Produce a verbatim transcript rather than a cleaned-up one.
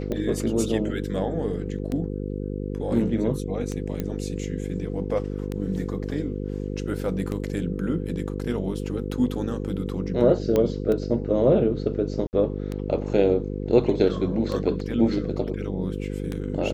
Et ce qui peut être marrant, euh, du coup, pour organiser une soirée, c'est par exemple si tu fais des repas ou même des cocktails, tu peux faire des cocktails bleus et des cocktails roses, tu vois, tout tourner un peu autour du bleu. Ouais, c'est vrai, ça peut être sympa. Ouais, ça peut être sympa. Après, euh, ouais, cocktail de bouffe, ça peut être bouffe, ça peut être un peu. Cocktail rose, tu fais. Euh, ouais.